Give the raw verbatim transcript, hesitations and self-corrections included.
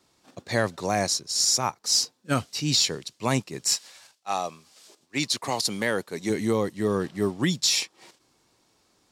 a pair of glasses, socks, yeah. T-shirts, blankets, um, reads across America. Your your your your reach